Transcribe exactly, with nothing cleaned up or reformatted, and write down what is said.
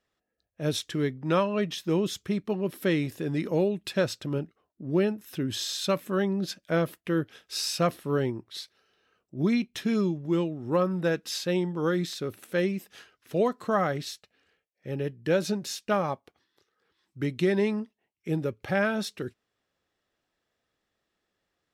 as to acknowledge those people of faith in the Old Testament went through sufferings after sufferings. We too will run that same race of faith for Christ, and it doesn't stop beginning in the past or